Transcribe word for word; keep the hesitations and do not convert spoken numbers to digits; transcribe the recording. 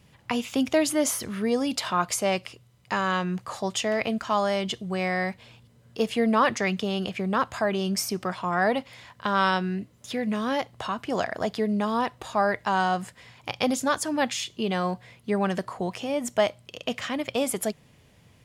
I think there's this really toxic um, culture in college where if you're not drinking, if you're not partying super hard, um, you're not popular. Like you're not part of, and it's not so much, you know, you're one of the cool kids, but it kind of is. It's like